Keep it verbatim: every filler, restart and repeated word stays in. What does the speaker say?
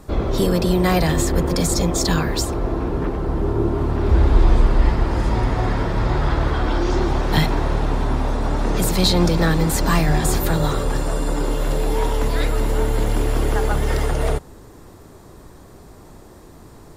He would unite us with the distant stars. But his vision did not inspire us for long.